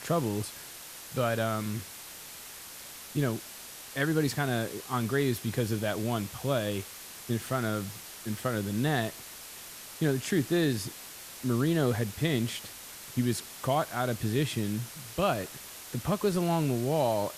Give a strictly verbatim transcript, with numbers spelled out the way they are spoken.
troubles. But, um, you know, everybody's kind of on Graves because of that one play in front of in front of the net. You know, the truth is, Marino had pinched. He was caught out of position, but the puck was along the wall,